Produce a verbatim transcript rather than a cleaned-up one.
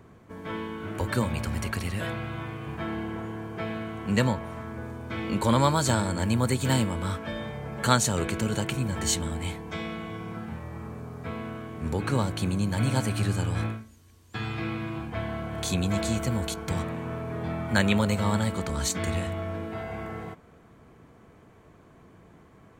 僕を認めてくれる。でもこのままじゃ何もできないまま感謝を受け取るだけになってしまうね。僕は君に何ができるだろう。君に聞いてもきっと何も願わないことは知ってる。